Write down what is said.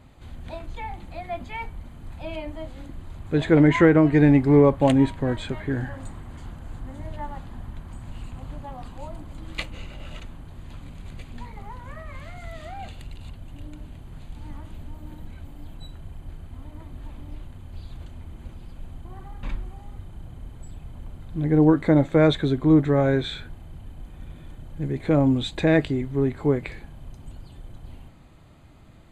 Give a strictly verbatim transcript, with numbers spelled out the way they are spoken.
And, and, the jet, and the, I just got to make sure I don't get any glue up on these parts up here. I got to work kind of fast because the glue dries. It becomes tacky really quick.